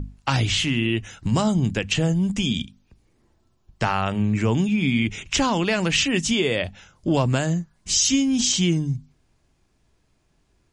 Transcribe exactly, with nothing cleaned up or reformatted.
爱是梦的真谛。当荣誉照亮了世界，我们欣欣